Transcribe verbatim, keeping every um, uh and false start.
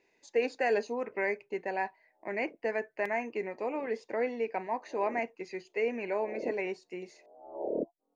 teistele suurprojektidele on ettevõte mänginud olulist rolli ka Maksuameti süsteemi loomisel Eestis.